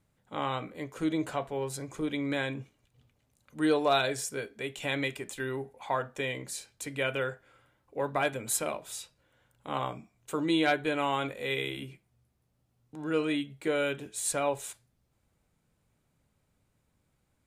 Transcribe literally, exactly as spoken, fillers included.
um, including couples, including men, realize that they can make it through hard things together or by themselves. Um, for me, I've been on a really good self